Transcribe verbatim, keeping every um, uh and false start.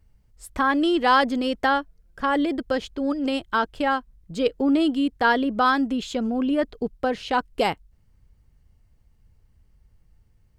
स्थानी राजनेता खालिद पश्तून ने आखेआ जे उ'नें गी तालिबान दी शमूलियत उप्पर शक्क ऐ।